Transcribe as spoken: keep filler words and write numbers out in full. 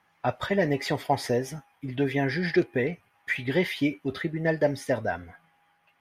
Après l'annexion française, il devient juge de paix, puis greffier au tribunal d'Amsterdam.